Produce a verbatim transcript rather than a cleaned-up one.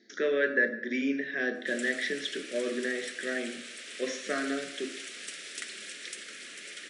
discovered that Green had connections to organized crime. Osana to